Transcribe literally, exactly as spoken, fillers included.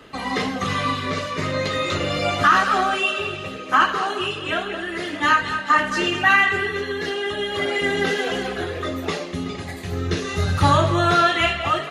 아고이 아고이 여름아 하지 마루 거버레